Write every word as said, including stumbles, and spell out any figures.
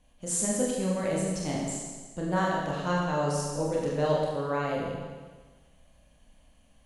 His sense of humor is intense, but not of the hothouse, overdeveloped variety.